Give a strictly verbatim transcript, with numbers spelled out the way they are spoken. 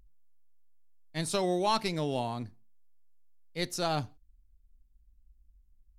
And so we're walking along. It's a